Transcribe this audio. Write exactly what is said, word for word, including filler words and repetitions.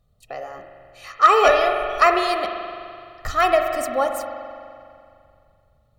Try that. I, I mean, kind of, because what's